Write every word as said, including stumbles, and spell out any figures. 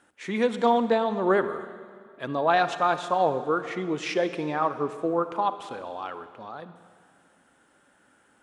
She has gone down the river, and the last I saw of her, she was shaking out her fore topsail, I replied.